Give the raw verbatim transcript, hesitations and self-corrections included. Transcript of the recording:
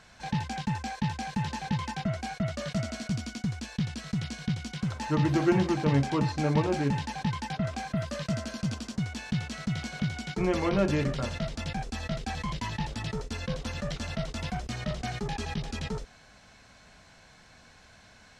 Joguei também, foda-se, não é mana dele. Não é mana dele, cara.